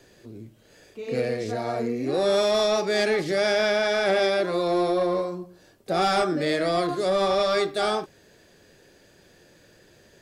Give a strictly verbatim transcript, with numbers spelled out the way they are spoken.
che io bergero, tamero soy tam